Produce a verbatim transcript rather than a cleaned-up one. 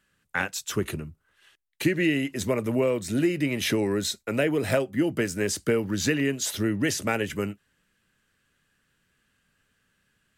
at Twickenham. Q B E is one of the world's leading insurers, and they will help your business build resilience through risk management.